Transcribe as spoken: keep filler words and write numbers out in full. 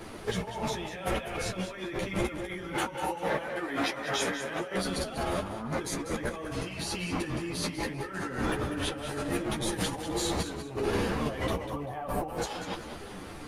As well as you have to have some way to keep the regular twelve volt battery charged for your devices. This is what they call a D C to D C converter. It converts one hundred fifty-six volts to like twelve and a half volts.